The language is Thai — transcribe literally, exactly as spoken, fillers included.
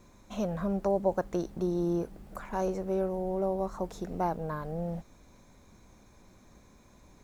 เห็นทำตัวปกติดีใครจะไปรู้แล้วว่าเขาคิดแบบนั้น